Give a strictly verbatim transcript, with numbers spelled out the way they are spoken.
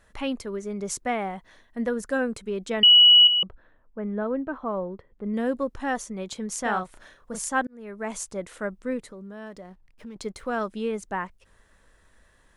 Painter was in despair, and there was going to be a general job, when lo and behold, the noble personage himself was suddenly arrested for a brutal murder committed twelve years back.